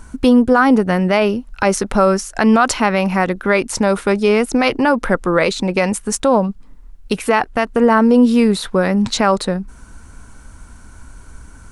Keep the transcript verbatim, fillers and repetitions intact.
Being blinder than they, I suppose, and not having had a great snow for years made no preparation against the storm, except that the lambing ewes were in shelter.